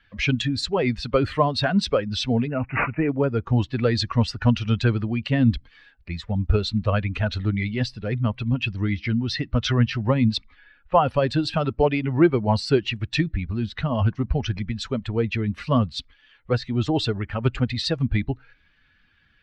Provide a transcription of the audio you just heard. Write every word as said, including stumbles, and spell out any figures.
Two swathes of both France and Spain this morning after severe weather caused delays across the continent over the weekend. At least one person died in Catalonia yesterday after much of the region was hit by torrential rains. Firefighters found a body in a river while searching for two people whose car had reportedly been swept away during floods. Rescuers also recovered twenty-seven people